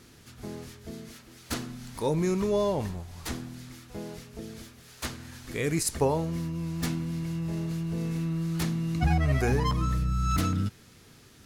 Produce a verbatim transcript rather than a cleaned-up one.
come un uomo che risponde.